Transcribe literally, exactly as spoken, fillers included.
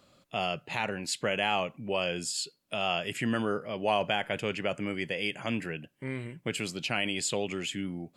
uh, pattern spread out was, uh, if you remember a while back, I told you about the movie The eight hundred, mm-hmm. which was the Chinese soldiers who